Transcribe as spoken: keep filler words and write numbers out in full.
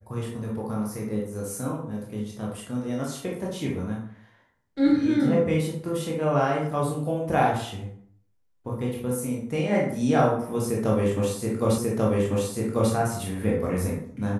corresponder um pouco à nossa idealização, né, do que a gente está buscando e a nossa expectativa, né? E de Uhum. repente tu chega lá e causa um contraste. Porque, tipo assim, tem ali algo que você talvez goste, goste, talvez goste, gostasse de viver, por exemplo, né?